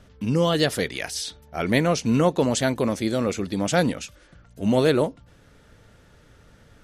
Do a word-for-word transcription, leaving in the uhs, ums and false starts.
no haya ferias, al menos no como se han conocido en los últimos años. Un modelo